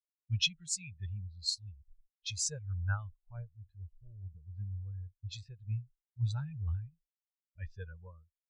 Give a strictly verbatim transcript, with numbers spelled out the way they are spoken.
When she perceived that he was asleep, she set her mouth quietly to the hole that was in the lid, and she said to me, "Was I alive?" I said I was.